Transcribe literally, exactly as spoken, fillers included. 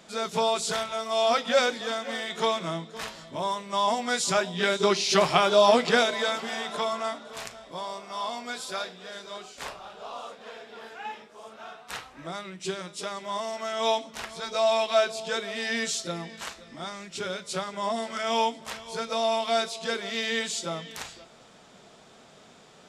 ز فاصله ها گریه میکنم، با نام سید الشهدا گریه میکنم، با نام سید الشهدا گریه میکنم. من که تمام عمر صداقت گریستم، من که تمام عمر صداقت گریستم.